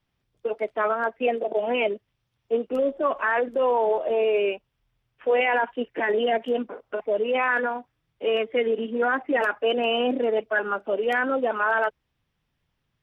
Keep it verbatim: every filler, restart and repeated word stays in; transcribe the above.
lo que estaban haciendo con él. Incluso Aldo eh, fue a la fiscalía aquí en Palma Soriano, eh, se dirigió hacia la P N R de Palma Soriano, llamada a la